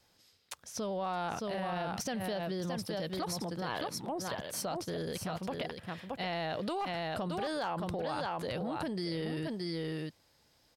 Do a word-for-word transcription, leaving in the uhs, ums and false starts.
Så, så äh, bestämde vi att vi måste typ slåss mot det här monstret så att vi kan få bort det. Kan få bort det. Eh, och då eh, kom Brian på att hon kunde ju, hon kunde ju